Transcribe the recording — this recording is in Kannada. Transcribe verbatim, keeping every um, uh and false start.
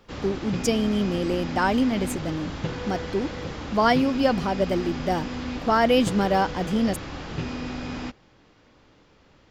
ಉಜ್ಜಯಿನಿ ಮೇಲೆ ದಾಳಿ ನಡೆಸಿದನು ಮತ್ತು ವಾಯುವ್ಯ ಭಾಗದಲ್ಲಿದ್ದ ಖ್ವಾರೆಝ್ಮರ ಅಧೀನಸ್ಥ